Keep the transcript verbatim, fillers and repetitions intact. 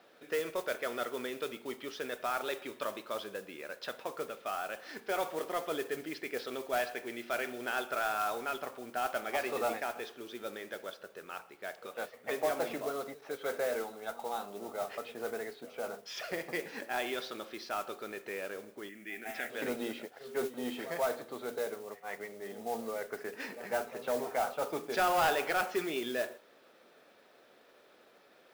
tempo perché è un argomento di cui più se ne parla e più trovi cose da dire, c'è poco da fare, però purtroppo le tempistiche sono queste, quindi faremo un'altra, un'altra puntata magari dedicata esclusivamente a questa tematica. Ecco, e portaci buone notizie su Ethereum, mi raccomando Luca, facci sapere che succede. Sì, eh, io sono fissato con Ethereum, quindi non c'è per lo dici, lo dici, qua è tutto su Ethereum ormai, quindi il mondo è così. Grazie, ciao Luca, ciao a tutti. Ciao Ale, grazie mille.